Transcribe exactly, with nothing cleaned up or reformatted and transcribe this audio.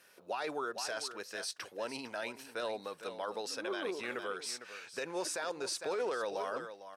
why we're obsessed why we're with obsessed this twenty-ninth film of the Marvel Cinematic Universe. Universe. Then we'll sound the spoiler alarm.